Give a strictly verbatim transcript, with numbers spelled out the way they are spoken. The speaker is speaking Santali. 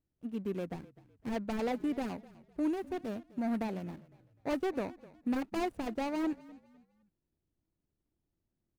ᱜᱤᱰᱤ ᱞᱮᱫᱟ ᱟᱨ ᱵᱟᱞᱟᱡᱤ ᱨᱟᱣ ᱯᱩᱱᱮ ᱥᱮᱫ ᱮ ᱢᱚᱦᱰᱟ ᱞᱮᱱᱟ ᱚᱡᱮ ᱫᱚ ᱱᱟᱯᱟᱭ ᱥᱟᱡᱟᱣᱟᱱ